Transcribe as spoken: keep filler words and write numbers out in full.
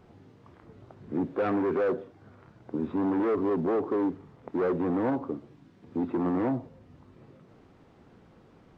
Ведь там лежать в земле глубокой и одиноко, и темно.